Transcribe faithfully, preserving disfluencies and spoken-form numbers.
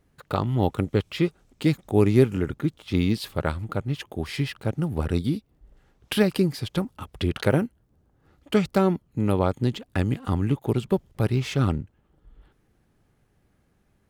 کم موقعن پیٹھ چھ کینٛہہ کورئیر لڑکہٕ چیز فراہم کرنٕچ کوشش کرنہٕ ورٲیی ٹریکنگ سسٹم اپ ڈیٹ کران۔ تۄہہ تام نہٕ واتنٕچ امہ عملہ کوٚرس بہٕ پریشان۔